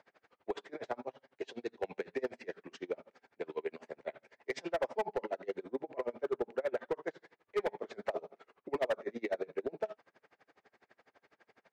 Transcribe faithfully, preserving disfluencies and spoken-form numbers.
cuestiones ambas que son de competencia exclusiva del Gobierno central. Es la razón por la que el Grupo Parlamentario Popular en las Cortes hemos presentado una batería de preguntas